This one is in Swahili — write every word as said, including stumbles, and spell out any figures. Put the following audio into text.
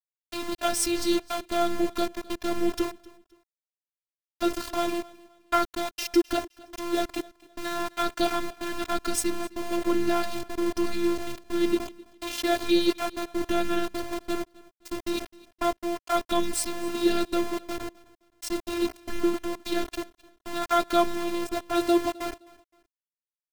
asije akaanguka katika moto. Al-Khalid akashtuka yake na akaamka akasema wallahi mtu hiyo ni kweli. Kisha yeye akakutana na Abubakar hapo akamsimulia Abubakar ndoto yake na akamweleza Abubakar